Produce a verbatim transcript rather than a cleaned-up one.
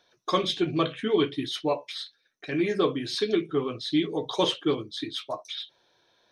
Constant maturity swaps can either be single currency or cross-currency swaps.